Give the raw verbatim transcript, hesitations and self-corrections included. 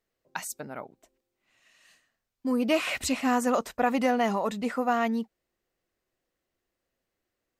Aspen Road. Můj dech přecházel od pravidelného oddychování